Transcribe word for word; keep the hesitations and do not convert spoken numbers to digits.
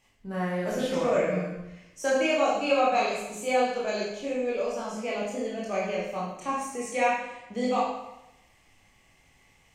Nej, jag alltså, förstår. förstår mm. Så det var, det var väldigt speciellt och väldigt kul. Och sen så hela teamet var helt fantastiska. Vi var